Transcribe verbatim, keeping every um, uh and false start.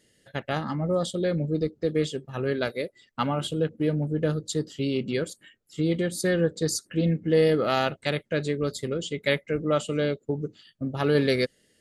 দেখাটা আমারও আসলে মুভি দেখতে বেশ ভালোই লাগে। আমার আসলে প্রিয় মুভিটা হচ্ছে থ্রি ইডিয়টস। থ্রি ইডিয়টস এর হচ্ছে স্ক্রিন প্লে আর ক্যারেক্টার যেগুলো ছিল সেই ক্যারেক্টারগুলো আসলে খুব ভালোই লেগে